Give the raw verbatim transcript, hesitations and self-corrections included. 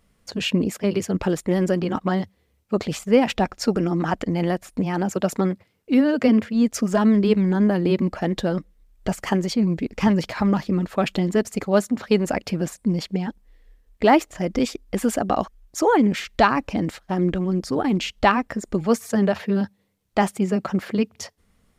zwischen Israelis und Palästinensern, die nochmal wirklich sehr stark zugenommen hat in den letzten Jahren. Also dass man irgendwie zusammen nebeneinander leben könnte, das kann sich irgendwie, kann sich kaum noch jemand vorstellen, selbst die größten Friedensaktivisten nicht mehr. Gleichzeitig ist es aber auch so eine starke Entfremdung und so ein starkes Bewusstsein dafür, dass dieser Konflikt